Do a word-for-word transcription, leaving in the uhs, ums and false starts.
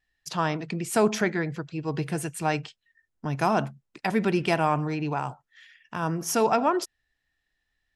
time, it can be so triggering for people because it's like, my God, everybody get on really well. Um, so I want